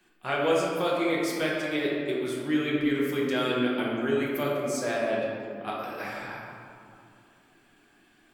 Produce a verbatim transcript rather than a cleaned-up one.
I wasn't fucking expecting it. It was really beautifully done. I'm really fucking sad. Uh,